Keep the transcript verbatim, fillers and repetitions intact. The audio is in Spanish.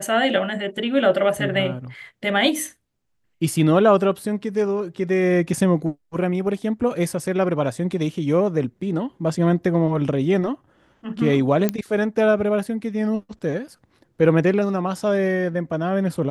asada y la una es de trigo y la otra va a ser de, claro. de maíz. Y si no, la otra opción que te, do- que te- que se me ocurre a mí, por ejemplo, es hacer la preparación que te dije yo del pino, básicamente como el relleno, que Ujú. igual es diferente a la preparación que tienen ustedes, pero meterla en una masa de, de empanada venezolana.